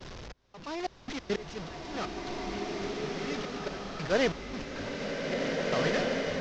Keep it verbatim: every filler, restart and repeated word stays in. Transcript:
तपाईँलाई धेरै चिन्ता किन? गरे होइन?